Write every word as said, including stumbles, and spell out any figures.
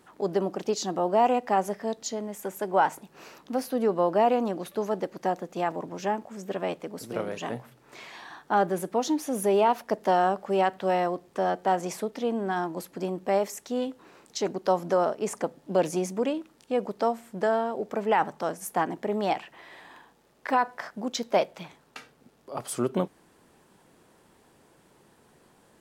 От Демократична България казаха, че не са съгласни. В студио България ни гостува депутатът Явор Божанков. Здравейте, господин Здравейте. Божанков. А, да започнем с заявката, която е от а, тази сутрин на господин Пеевски, че е готов да иска бързи избори и е готов да управлява, т.е. да стане премиер. Как го четете? Абсолютно